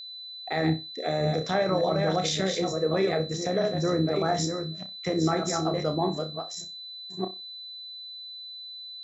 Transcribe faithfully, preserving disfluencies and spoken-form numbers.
And uh, the title of the lecture is The Way of the Salaf during the last ten nights of the month.